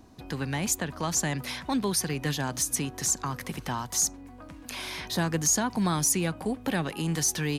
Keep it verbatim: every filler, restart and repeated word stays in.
virtuve meistarklasēm un būs arī dažādas citas aktivitātes. Šā gada sākumā Sija Kuprava Industry